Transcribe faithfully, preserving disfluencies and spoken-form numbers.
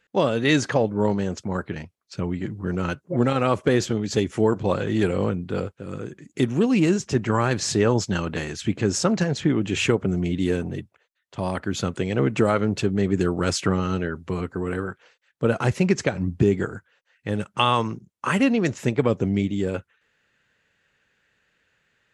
Well, it is called romance marketing. So we, we're not we're not off base when we say foreplay, you know, and uh, uh, it really is to drive sales nowadays, because sometimes people would just show up in the media and they'd talk or something and it would drive them to maybe their restaurant or book or whatever. But I think it's gotten bigger. And um, I didn't even think about the media